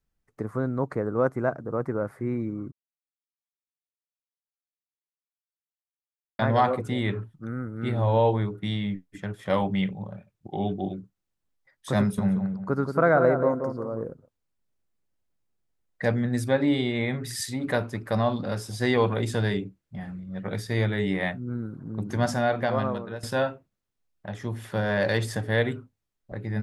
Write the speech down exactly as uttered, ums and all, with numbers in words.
التليفون النوكيا دلوقتي، لا دلوقتي بقى فيه حاجة أنواع برضه. كتير. في امم هواوي وفي مش عارف شاومي و- وأوبو كنت وسامسونج. كنت بتتفرج على ايه بقى وانت صغير؟ كان بالنسبة لي ام بي ثلاثة كانت القناة الأساسية والرئيسة ليا، يعني الرئيسية ليا يعني. كنت امم مثلا أرجع من وانا برضه. المدرسة أشوف آه، عيش سفاري. أكيد